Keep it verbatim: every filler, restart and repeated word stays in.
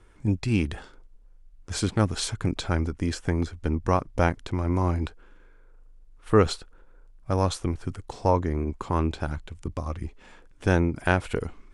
Indeed, this is now the second time that these things have been brought back to my mind. First, I lost them through the clogging contact of the body. Then, after,